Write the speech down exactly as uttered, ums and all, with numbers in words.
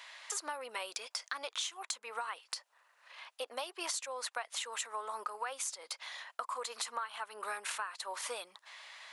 Missus Murray made it, and it's sure to be right. It may be a straw's breadth shorter or longer waisted, according to my having grown fat or thin,